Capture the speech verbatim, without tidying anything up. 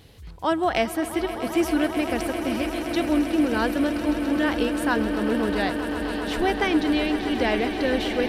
और वो ऐसा सिर्फ उसी सूरत में कर सकते हैं जब उनकी मुलाजमत को पूरा एक साल मुकम्मल हो जाए। श्वेता इंजीनियरिंग की डायरेक्टर श्वेता